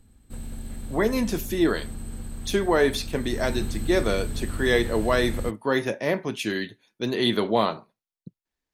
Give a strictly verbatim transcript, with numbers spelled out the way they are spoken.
When interfering, two waves can be added together to create a wave of greater amplitude than either one.